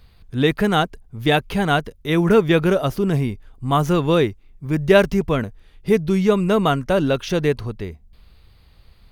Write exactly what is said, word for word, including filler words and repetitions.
लेखनात, व्याख्यानात एवढं व्यग्र असूनही माझं वय, विद्यार्थीपण हे दुय्यम न मानता लक्ष देत होते.